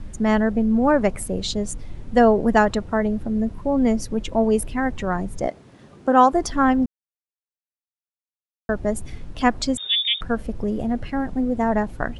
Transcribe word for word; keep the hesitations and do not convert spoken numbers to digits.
manner been more vexatious, though without departing from the coolness which always characterized it. But all the time purpose kept his perfectly and apparently without effort.